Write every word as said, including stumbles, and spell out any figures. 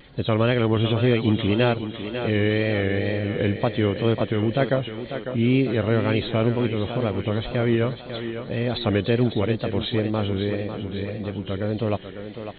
De tal manera que lo hemos hecho ha sido inclinar eh, el patio, todo el patio de butacas y reorganizar un poquito mejor las butacas que había, eh, hasta meter un cuarenta por ciento más de, de, de butacas dentro de la